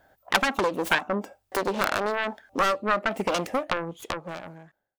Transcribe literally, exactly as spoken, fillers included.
I can't believe this happened. Did you hit anyone? Well, we're about to get into it. Oh, okay, okay.